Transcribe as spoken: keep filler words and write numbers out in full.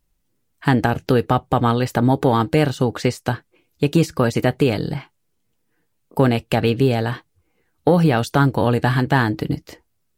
Hän tarttui pappamallista mopoaan persuuksista ja kiskoi sitä tielle. Kone kävi vielä. Ohjaustanko oli vähän vääntynyt.